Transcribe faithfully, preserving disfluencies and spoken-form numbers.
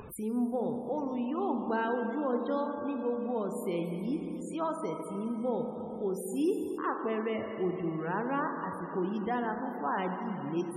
tí ń bọ̀. Oòrùn yóò gba ojú ọjọ́ ní gbogbo ọ̀sẹ̀ yìí sí ọ̀sẹ̀ tí ń bọ̀. Kò sí àpẹẹrẹ òjò rárá. Àsìkò yìí dára fún fàájì létí.